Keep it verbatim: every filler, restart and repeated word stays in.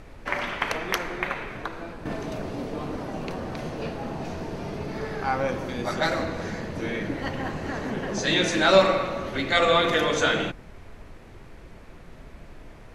A ver, ¿qué ¿bajaron? Sí. Señor senador Ricardo Ángel Bossani.